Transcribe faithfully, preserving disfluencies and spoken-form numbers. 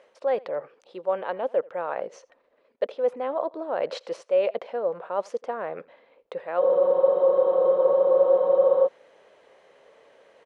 Later, he won another prize, but he was now obliged to stay at home half the time to help.